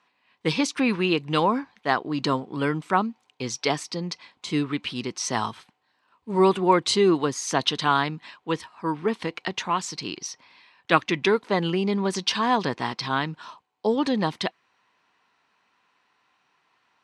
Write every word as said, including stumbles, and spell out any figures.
The history we ignore, that we don't learn from, is destined to repeat itself. World War Two was such a time with horrific atrocities. Doctor Dirk van Leenen was a child at that time, old enough to